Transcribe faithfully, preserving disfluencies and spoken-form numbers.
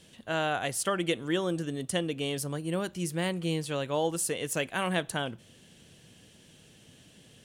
uh, I started getting real into the Nintendo games. I'm like, you know what? These Madden games are like all the same. It's like I don't have time to